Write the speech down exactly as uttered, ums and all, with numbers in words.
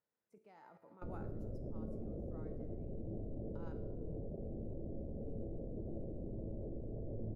to get. I've got my white Christmas party on Friday. Um,